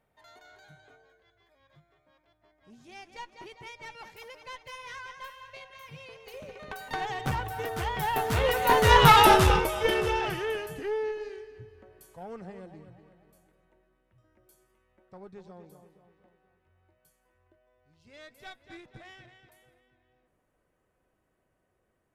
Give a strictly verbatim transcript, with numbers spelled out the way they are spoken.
ये जब भी थे जब खिलकत आदम भी नहीं थी, ये जब भी थे खिलकत आदम भी नहीं थी। कौन है अली? तवज्जो चाहूंगा। ये जब भी थे